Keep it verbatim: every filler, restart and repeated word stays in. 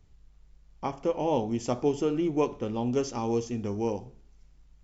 After all we supposedly work the longest hours in the world